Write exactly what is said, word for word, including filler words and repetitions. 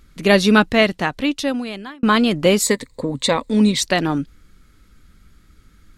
građima Perta, pri čemu je najmanje deset kuća uništeno.